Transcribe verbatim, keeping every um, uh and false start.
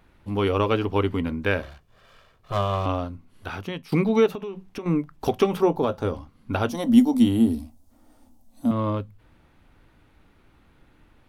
뭐 여러 가지로 벌이고 있는데 아, 나중에 중국에서도 좀 걱정스러울 것 같아요. 나중에 미국이 어,